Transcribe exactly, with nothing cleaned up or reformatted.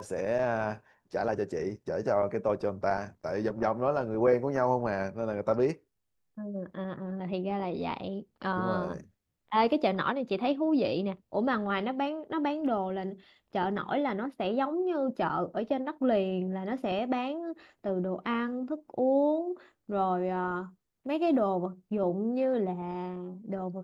sẽ uh, trả lại cho chị, trả cho cái tôi cho anh ta, tại vòng vòng đó là người quen của nhau không à, nên là người ta biết. À, à, à, thì ra là vậy. Đúng Ờ, rồi. ê, cái chợ nổi này chị thấy thú vị nè. Ủa mà ngoài nó bán nó bán đồ là chợ nổi là nó sẽ giống như chợ ở trên đất liền, là nó sẽ bán từ đồ ăn, thức uống, rồi ờ, mấy cái đồ vật dụng như là đồ vật